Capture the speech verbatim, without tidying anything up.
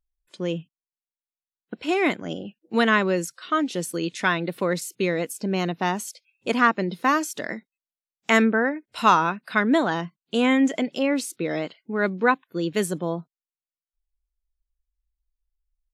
Flee. Apparently, when I was consciously trying to force spirits to manifest, it happened faster. Ember, Pa, Carmilla, and an air spirit were abruptly visible.